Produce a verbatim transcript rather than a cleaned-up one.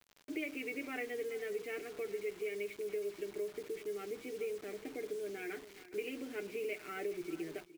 പൂർത്തിയാക്കി വിധി പറയുന്നതിൽ നിന്ന് വിചാരണ കോടതി ജഡ്ജി അന്വേഷണ ഉദ്യോഗസ്ഥരും പ്രോസിക്യൂഷനും അതിജീവിതയും തടസ്സപ്പെടുത്തുന്നുവെന്നാണ് ദിലീപ് ഹർജിയിലെ ആരോപിച്ചിരിക്കുന്നത്.